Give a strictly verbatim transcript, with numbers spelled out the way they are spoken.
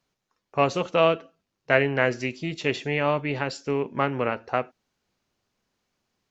پاسخ داد: در این نزدیکی چشمهی آبی هست و من مرتب